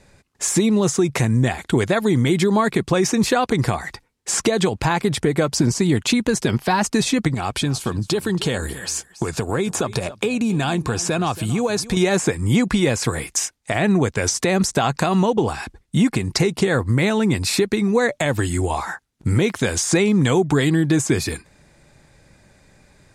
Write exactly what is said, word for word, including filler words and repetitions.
Seamlessly connect with every major marketplace and shopping cart. Schedule package pickups and see your cheapest and fastest shipping options from different carriers, with rates up to eighty-nine percent off U S P S and U P S rates. And with the Stamps dot com mobile app, you can take care of mailing and shipping wherever you are. Make the same no-brainer decision.